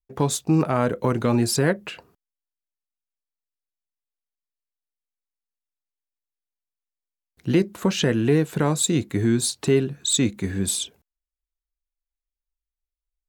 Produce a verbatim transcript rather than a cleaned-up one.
Posten er organisert. Litt forskjellig fra sykehus til sykehus.